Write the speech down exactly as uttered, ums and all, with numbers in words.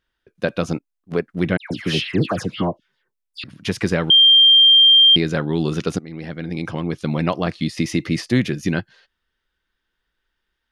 that doesn't, we, we don't give a shit. Like it's not, just because our as our rulers, it doesn't mean we have anything in common with them. We're not like you C C P stooges, you know?